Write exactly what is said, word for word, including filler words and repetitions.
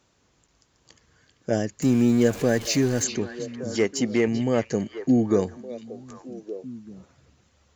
А ты меня по часту, я тебе матом угол.